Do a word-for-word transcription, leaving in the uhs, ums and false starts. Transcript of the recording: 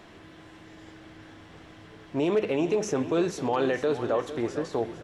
Name it anything simple, small letters without spaces. So